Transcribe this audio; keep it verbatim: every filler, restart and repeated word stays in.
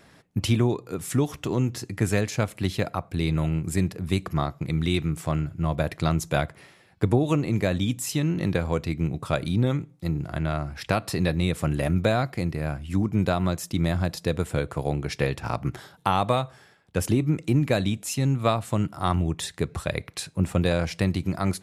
Thilo, Flucht und gesellschaftliche Ablehnung sind Wegmarken im Leben von Norbert Glansberg. Geboren in Galizien in der heutigen Ukraine, in einer Stadt in der Nähe von Lemberg, in der Juden damals die Mehrheit der Bevölkerung gestellt haben. Aber das Leben in Galizien war von Armut geprägt und von der ständigen Angst